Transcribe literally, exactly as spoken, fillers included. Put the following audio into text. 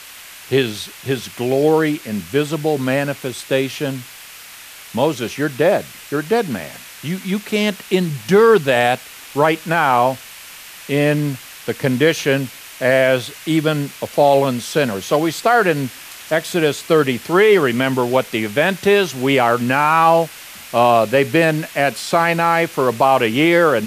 his, his glory in visible manifestation, Moses, you're dead. You're a dead man. You, you can't endure that right now in the condition as even a fallen sinner. So we start in Exodus thirty-three. Remember what the event is. We are now, uh, they've been at Sinai for about a year, and